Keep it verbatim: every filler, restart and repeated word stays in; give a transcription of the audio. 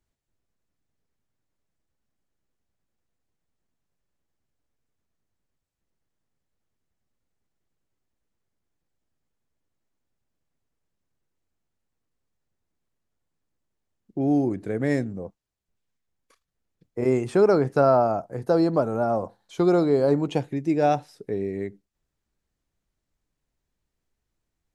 Uy, tremendo. Eh, yo creo que está, está bien valorado. Yo creo que hay muchas críticas eh,